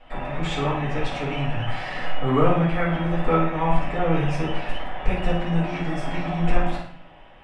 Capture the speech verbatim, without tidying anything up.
Push along his Estrellina. Aroma carried with the phone half to go, and so picked up in the leaders, leading comes